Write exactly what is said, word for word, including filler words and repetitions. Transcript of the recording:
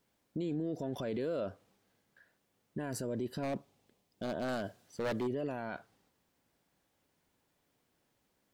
นี่หมู่ของข่อยเด้อน่าสวัสดีครับอ่าๆสวัสดีเด้อล่ะ